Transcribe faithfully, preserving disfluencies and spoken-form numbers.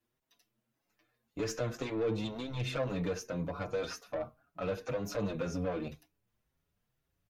"Jestem w tej łodzi nie niesiony gestem bohaterstwa, ale wtrącony bez woli."